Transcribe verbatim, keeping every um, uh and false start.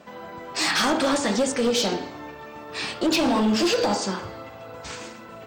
How do I say yes, Kayeshan? Ինչ եմ անում, շուշուտ ասա։